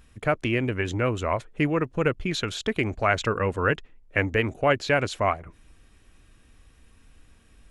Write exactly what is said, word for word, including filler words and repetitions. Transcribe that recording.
cut the end of his nose off, he would have put a piece of sticking plaster over it and been quite satisfied.